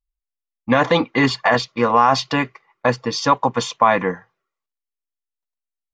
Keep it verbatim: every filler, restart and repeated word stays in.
Nothing is as elastic as the silk of a spider.